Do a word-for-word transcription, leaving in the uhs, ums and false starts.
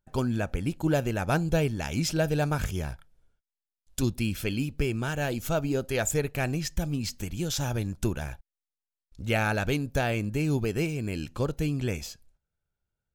con la película de la banda en la Isla de la Magia. Tuti, Felipe, Mara y Fabio te acercan esta misteriosa aventura. Ya a la venta en D V D en El Corte Inglés.